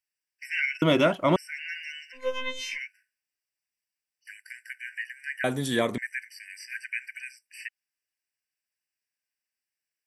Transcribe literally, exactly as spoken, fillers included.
yardım eder ama geldiğince yardım